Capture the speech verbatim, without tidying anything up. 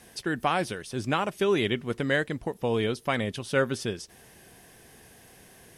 Master Advisors is not affiliated with American Portfolios Financial Services.